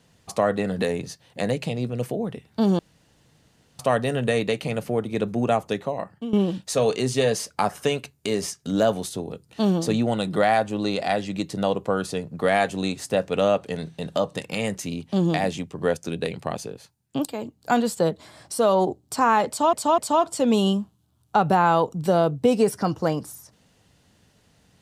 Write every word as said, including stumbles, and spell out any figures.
Star Dinner days, and they can't even afford it. Mm-hmm. Star Dinner day, they can't afford to get a boot off their car. Mm-hmm. So it's just, I think it's levels to it. Mm-hmm. So you want to gradually, as you get to know the person, gradually step it up and, and up the ante mm-hmm. as you progress through the dating process. Okay, understood. So Ty, talk, talk, talk to me about the biggest complaints